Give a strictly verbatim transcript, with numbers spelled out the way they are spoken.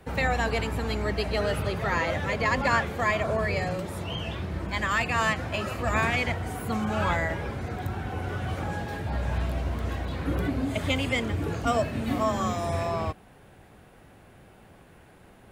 Fair without getting something ridiculously fried. My dad got fried Oreos, and I got a fried s'more. I can't even, oh, oh.